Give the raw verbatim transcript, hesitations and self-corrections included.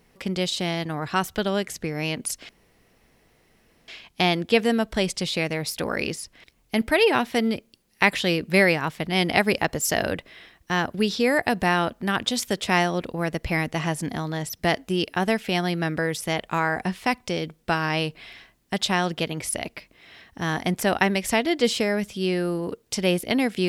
condition or hospital experience and give them a place to share their stories. And pretty often, actually very often in every episode, uh, we hear about not just the child or the parent that has an illness, but the other family members that are affected by a child getting sick. Uh, and so I'm excited to share with you today's interview